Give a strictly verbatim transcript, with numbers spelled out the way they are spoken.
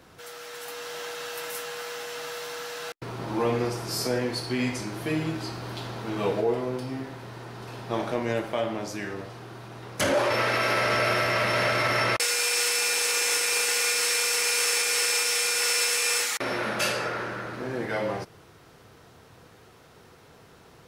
Run this the same speeds and feeds. A little oil in here. I'm gonna come in and find my zero. Okay, got my